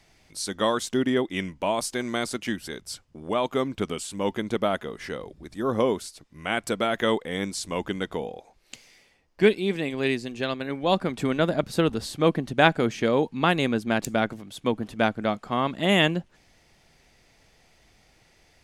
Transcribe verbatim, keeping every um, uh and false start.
Cigar Studio in Boston, Massachusetts. Welcome to the Smokin' Tobacco Show with your hosts, Matt Tobacco and Smokin' Nicole. Good evening, ladies and gentlemen, and welcome to another episode of the Smokin' Tobacco Show. My name is Matt Tobacco from smokin tobacco dot com, and